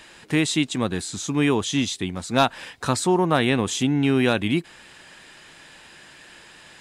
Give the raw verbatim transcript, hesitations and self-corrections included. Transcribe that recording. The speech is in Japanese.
停止位置まで進むよう指示していますが、滑走路内への侵入や離陸